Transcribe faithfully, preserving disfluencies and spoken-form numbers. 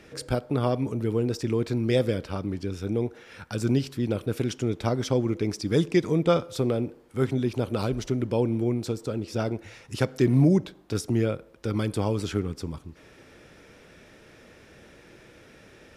Experten haben und wir wollen, dass die Leute einen Mehrwert haben mit dieser Sendung. Also nicht wie nach einer Viertelstunde Tagesschau, wo du denkst, die Welt geht unter, sondern wöchentlich nach einer halben Stunde Bauen und Wohnen sollst du eigentlich sagen, ich habe den Mut, das mir mein Zuhause schöner zu machen.